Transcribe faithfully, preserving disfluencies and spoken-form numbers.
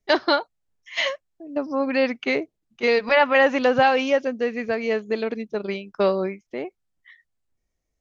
No puedo creer que, que, bueno, pero si lo sabías, entonces sí sabías del ornitorrinco, ¿viste?